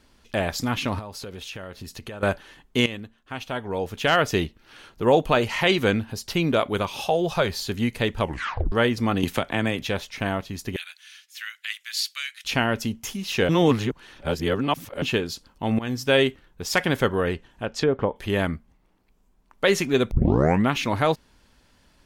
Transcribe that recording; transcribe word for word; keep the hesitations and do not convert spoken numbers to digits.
S, National Health Service charities together in hashtag Roll for Charity. The roleplay Haven has teamed up with a whole host of U K publishers to raise money for N H S charities together through a bespoke charity t-shirt as the enough on Wednesday, the second of February at two o'clock p.m. Basically, the National Health